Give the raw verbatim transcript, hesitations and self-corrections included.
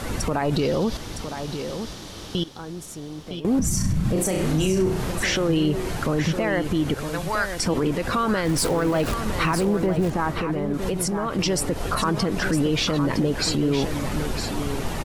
It's what I do. It's what I do. The unseen things. It's like you actually going to therapy, doing the work to read the comments, or like having the business acumen. It's not just the content creation that makes you